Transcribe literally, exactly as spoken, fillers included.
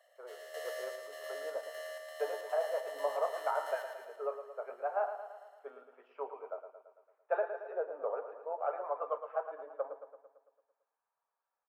قليله. ثالث حاجه المهارات العامه اللي تقدر تستغلها في في الشغل ده. ثلاث اسئله دول لو عرفت تجاوب عليهم هتقدر تحدد انت